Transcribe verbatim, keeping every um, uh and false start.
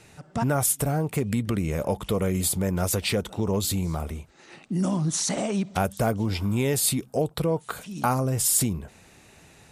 Na stránke Biblie, o ktorej sme na začiatku rozjímali. A tak už nie si otrok, ale syn.